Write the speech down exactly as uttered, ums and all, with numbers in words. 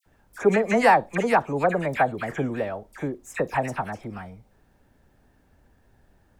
คือไม่ไม่อยากไม่อยากรู้ว่าดำเนินการอยู่ไหมคือรู้แล้วคือเสร็จภายในสามนาทีไหม